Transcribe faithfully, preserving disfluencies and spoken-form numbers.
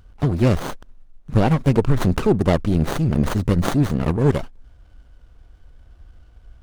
Oh, yes. Well, I don't think a person could without being seen, Missus Bensusan or Rhoda.